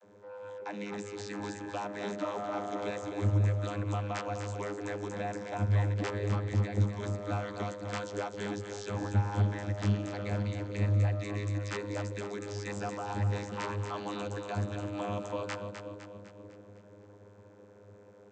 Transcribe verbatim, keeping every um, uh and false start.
I need to see shit with some fly bands, dog. I feel blessed with when they're blunt in my mouth. Watch it swerving that with bad and cop and the boy. My bitch got good pussy, fly across the country. I feel it's for sure when I hop in the key. I got me a Bentley, I did it intently. I'm still with the shits, I'm a high day. I'm unorthodox than a motherfucker.